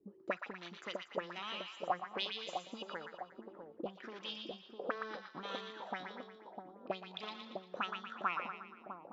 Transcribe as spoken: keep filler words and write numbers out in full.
documented life or various people, including Ko Man Hong and Yong Pang Hwa.